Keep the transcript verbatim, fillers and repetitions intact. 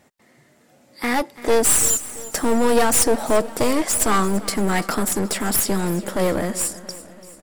Add this Tomoyasu Hotte song to my Concentración playlist.